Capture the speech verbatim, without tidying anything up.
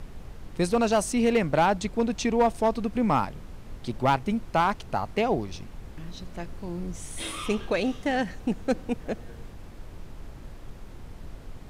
fez Dona Jaci relembrar de quando tirou a foto do primário, que guarda intacta até hoje. Já está com uns cinquenta.